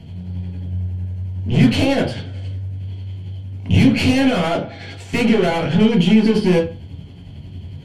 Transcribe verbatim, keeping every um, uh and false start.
You can't. You cannot figure out who Jesus is